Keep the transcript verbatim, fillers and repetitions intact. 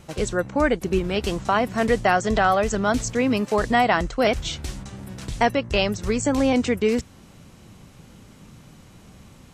is reported to be making five hundred thousand dollars a month streaming Fortnite on Twitch. Epic Games recently introduced